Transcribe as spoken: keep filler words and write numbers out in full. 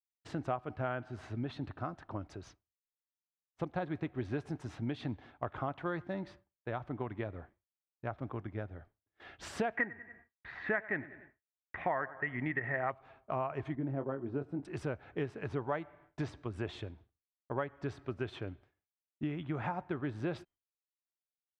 Resistance oftentimes is submission to consequences. Sometimes we think resistance and submission are contrary things. They often go together. They often go together. Second, second part that you need to have uh, if you're going to have right resistance is a is, is a right disposition. A right disposition. You, you have to resist